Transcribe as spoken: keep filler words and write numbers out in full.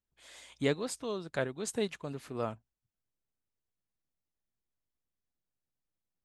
E é gostoso, cara. Eu gostei de quando eu fui lá.